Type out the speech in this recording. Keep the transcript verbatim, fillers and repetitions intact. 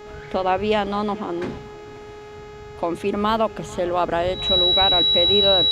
Todavía no nos han confirmado que se lo habrá hecho lugar al pedido de